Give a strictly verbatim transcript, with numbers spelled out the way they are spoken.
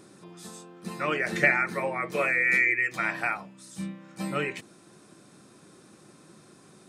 No, you can't roll a blade in my house. No, you can't.